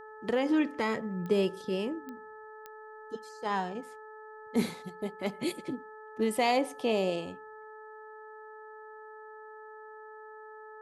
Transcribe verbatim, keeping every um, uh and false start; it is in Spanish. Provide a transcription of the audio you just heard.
Resulta de que tú sabes, tú sabes que